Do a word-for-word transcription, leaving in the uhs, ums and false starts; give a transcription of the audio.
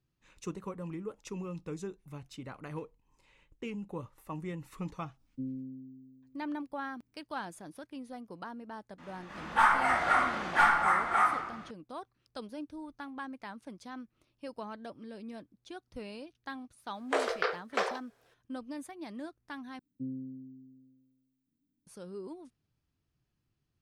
Chủ tịch Hội đồng Lý luận Trung ương tới dự và chỉ đạo đại hội. Tin của phóng viên Phương Thoa. Năm năm qua, kết quả sản xuất kinh doanh của ba mươi ba tập đoàn tổng công ty thành phố có sự tăng trưởng tốt, tổng doanh thu tăng ba mươi tám phần trăm, hiệu quả hoạt động lợi nhuận trước thuế tăng sáu mươi phẩy tám phần trăm, nộp ngân sách nhà nước tăng hai sở hữu